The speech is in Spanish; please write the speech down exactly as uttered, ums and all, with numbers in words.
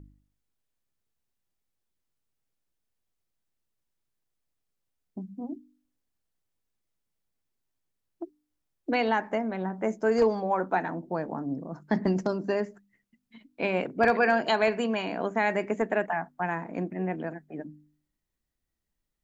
Ujú. Me late, me late. Estoy de humor para un juego, amigo. Entonces, eh, pero, pero, a ver, dime, o sea, ¿de qué se trata para entenderle rápido?